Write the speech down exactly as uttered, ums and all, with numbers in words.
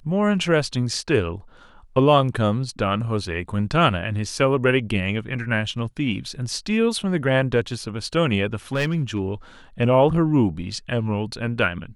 More interesting still, along comes Don Jose Quintana and his celebrated gang of international thieves and steals from the Grand Duchess of Estonia the flaming jewel and all her rubies, emeralds, and diamonds.